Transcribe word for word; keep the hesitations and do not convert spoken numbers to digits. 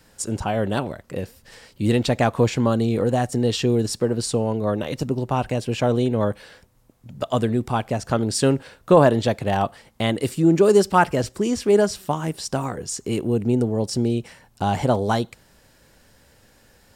entire network. If you didn't check out Kosher Money or That's an Issue or The Spirit of a Song or Not Your Typical Podcast with Charlene or the other new podcast coming soon, go ahead and check it out. And if you enjoy this podcast, please rate us five stars. It would mean the world to me. Uh, hit a like.